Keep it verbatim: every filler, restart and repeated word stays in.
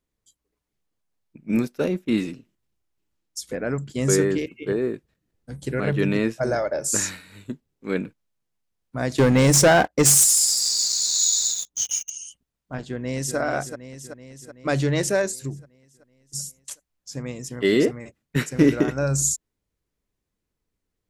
No está difícil. Espera, lo pienso Pues, que pues, no quiero repetir mayonesa. palabras. Bueno, Mayonesa es... Mayonesa... Mayonesa es true. Se me, se me, se ¿qué? me, se me traban las...